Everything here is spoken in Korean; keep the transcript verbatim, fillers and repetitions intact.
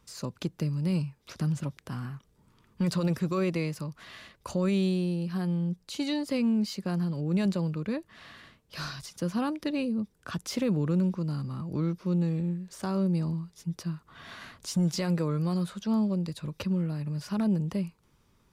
수 없기 때문에 부담스럽다. 저는 그거에 대해서 거의 한 취준생 시간 한 오 년 정도를 야 진짜 사람들이 가치를 모르는구나 막 울분을 쌓으며 진짜 진지한 게 얼마나 소중한 건데 저렇게 몰라 이러면서 살았는데